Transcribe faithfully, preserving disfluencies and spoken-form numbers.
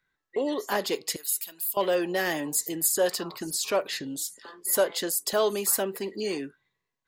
All adjectives can follow nouns in certain constructions, such as "tell me something new".